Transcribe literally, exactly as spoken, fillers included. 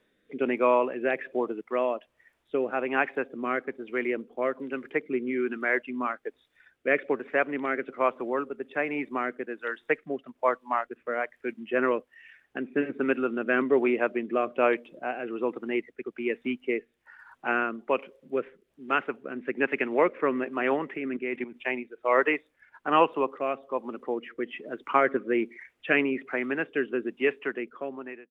in Donegal is exported abroad. So having access to markets is really important, and particularly new and emerging markets. We export to seventy markets across the world, but the Chinese market is our sixth most important market for agri-food in general. And since the middle of November, we have been blocked out uh, as a result of an atypical B S E case. Um, but with massive and significant work from my own team engaging with Chinese authorities, and also a cross-government approach, which as part of the Chinese Prime Minister's visit yesterday culminated